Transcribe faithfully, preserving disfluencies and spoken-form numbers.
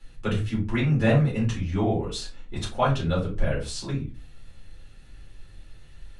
But if you bring them into yours, it's quite another pair of sleeves.